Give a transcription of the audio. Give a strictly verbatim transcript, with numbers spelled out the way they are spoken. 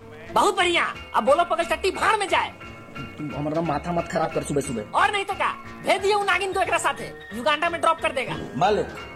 बहुत बढ़िया। अब बोलो पकड़ चट्टी भाड़ में जाए। तुम हमारा माथा मत खराब कर सुबह सुबह। और नहीं तो क्या, भेज दिए नागिन को एक साथ युगांडा में ड्रॉप कर देगा। मालिक